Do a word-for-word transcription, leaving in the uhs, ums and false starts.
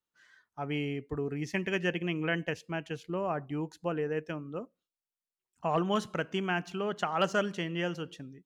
అవి ఇప్పుడు రీసెంట్‌గా జరిగిన ఇంగ్లాండ్ టెస్ట్ మ్యాచెస్‌లో ఆ డ్యూక్స్ బాల్ ఏదైతే ఉందో, ఆల్మోస్ట్ ప్రతి మ్యాచ్‌లో చాలా సార్లు చేంజ్ చేయాల్సొచ్చింది.